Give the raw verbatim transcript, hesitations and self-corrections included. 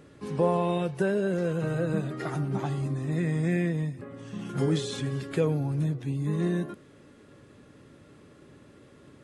بعدك عن عيني وجه الكون بيد